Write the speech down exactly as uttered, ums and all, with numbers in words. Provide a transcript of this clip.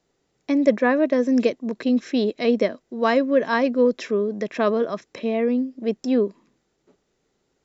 And the driver doesn't get booking fee either. Why would I go through the trouble of pairing with you?